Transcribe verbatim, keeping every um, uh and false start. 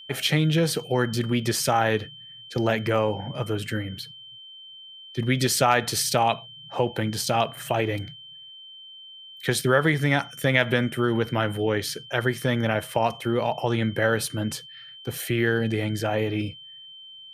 life changes, or did we decide to let go of those dreams? Did we decide to stop hoping, to stop fighting? Because through everything thing I've been through with my voice, everything that I've fought through, all, all the embarrassment, the fear, the anxiety,